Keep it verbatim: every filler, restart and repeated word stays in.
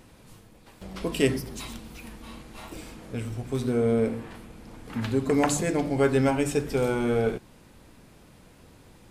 Ok. Je vous propose de, de commencer. Donc on va démarrer cette... Euh